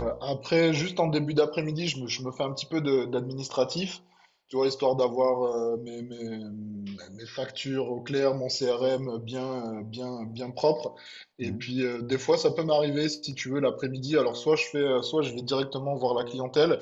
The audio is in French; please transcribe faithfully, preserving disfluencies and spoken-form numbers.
Ouais. Après, juste en début d'après-midi, je me, je me fais un petit peu de- d'administratif, tu vois, histoire d'avoir euh, mes, mes, mes factures au clair, mon C R M bien, euh, bien, bien propre. Et Mhm. puis, euh, des fois, ça peut m'arriver, si tu veux, l'après-midi. Alors, soit je fais, euh, soit je vais directement voir la clientèle,